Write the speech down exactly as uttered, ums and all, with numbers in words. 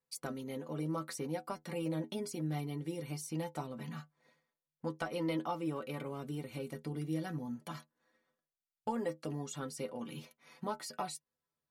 Rakastaminen oli Maxin ja Katriinan ensimmäinen virhe sinä talvena, mutta ennen avioeroa virheitä tuli vielä monta. Onnettomuushan se oli. Max asti